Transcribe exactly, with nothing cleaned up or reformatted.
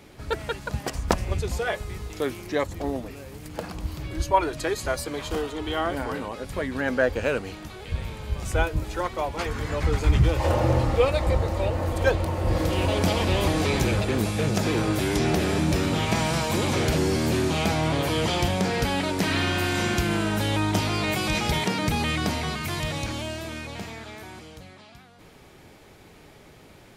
What's it say? It says Jeff only. I just wanted to taste test to make sure it was going to be all right yeah, for you. Know. That's why you ran back ahead of me. Sat in the truck all night. We didn't know if it was any good. Good, it could be cold. It's good.